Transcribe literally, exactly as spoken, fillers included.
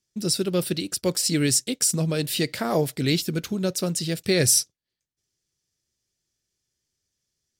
Das wird aber für die Xbox Series X nochmal in vier K aufgelegt mit hundertzwanzig F P S.